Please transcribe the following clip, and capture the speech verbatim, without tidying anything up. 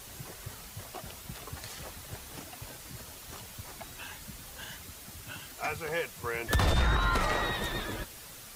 Eyes ahead, friend.